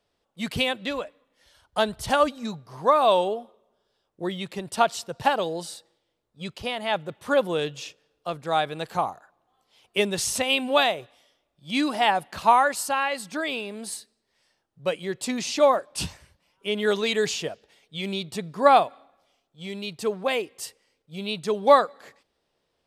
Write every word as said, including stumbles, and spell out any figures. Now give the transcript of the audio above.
You can't do it. Until you grow where you can touch the pedals, you can't have the privilege of driving the car. In the same way, you have car-sized dreams, but you're too short in your leadership. You need to grow. You need to wait. You need to work.